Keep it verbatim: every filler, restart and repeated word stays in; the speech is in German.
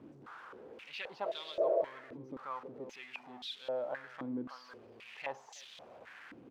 Ich, ich habe damals auch auf dem P C gespielt, äh, angefangen mit P E S